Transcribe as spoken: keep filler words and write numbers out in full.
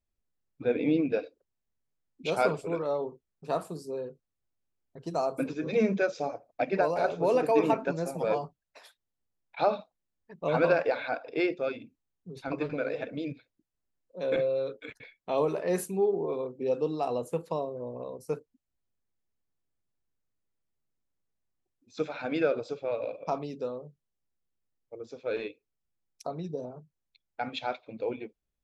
ده مين ده؟ مش ده اصلا عارفه مشهور ده. قوي، مش عارفه ازاي؟ اكيد ما انت عارفه صح. تديني انت صعب، اكيد والله عارفه بس بقول انت لك اول تديني حرف انت من اسمه صعب قوي. اه. ها. حماده اه. يا ح... ايه طيب. مش حمدي حماده المرأي هلال. مين؟ آه، اقول اسمه بيدل على صفة. صفة. صفة حميدة ولا صفة؟ حميدة. ولا صفة ايه؟ حميدة. يا عم مش عارفه، انت قول لي.